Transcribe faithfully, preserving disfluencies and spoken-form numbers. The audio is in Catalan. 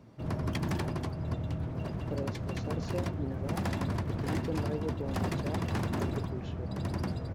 Per a desplaçar-se i nedar utilitzen l'aigua com a mitjà de propulsió.